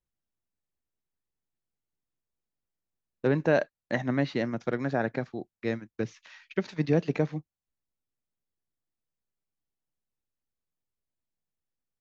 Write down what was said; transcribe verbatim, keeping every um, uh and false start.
طب انت، احنا ماشي ما اتفرجناش على كافو جامد، بس شفت فيديوهات لكافو؟